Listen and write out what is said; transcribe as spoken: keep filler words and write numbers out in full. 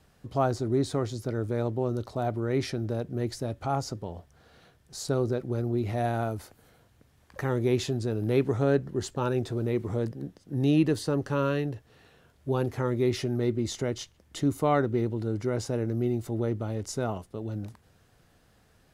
applies the resources that are available and the collaboration that makes that possible, so that when we have congregations in a neighborhood responding to a neighborhood need of some kind, one congregation may be stretched too far to be able to address that in a meaningful way by itself. But when